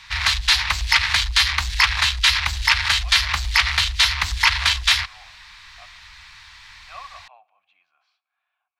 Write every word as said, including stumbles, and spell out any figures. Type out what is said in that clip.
know the hope of Jesus.